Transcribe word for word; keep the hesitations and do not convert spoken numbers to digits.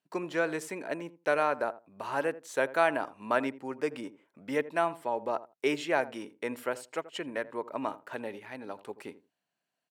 ꯀꯨꯝꯖꯥ ꯂꯤꯁꯤꯡ ꯑꯅꯤ ꯇꯔꯥꯗ ꯚꯥꯔꯠ ꯁꯔꯀꯥꯔꯅ ꯃꯅꯤꯄꯨꯔꯗꯒꯤ ꯚꯤꯌꯦꯠꯅꯥꯝ ꯐꯥꯎꯕ ꯑꯦꯁꯤꯌꯥꯒꯤ ꯏꯟꯐ꯭ꯔꯥꯁ꯭ꯇ꯭ꯔꯛꯆꯔ ꯅꯦꯠꯋꯥꯔꯛ ꯑꯃ ꯈꯟꯅꯔꯤ ꯍꯥꯏꯅ ꯂꯥꯎꯊꯣꯛꯈꯤ꯫